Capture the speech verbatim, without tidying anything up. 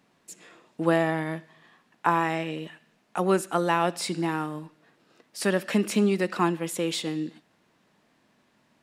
where I, I was allowed to now sort of continue the conversation